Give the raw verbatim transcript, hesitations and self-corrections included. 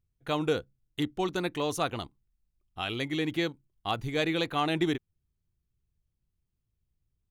Account ഇപ്പോൾ തന്നെ close ആക്കണം, അല്ലെങ്കിൽ എനിക്ക് അധികാരികളെ കാണേണ്ടി വരും.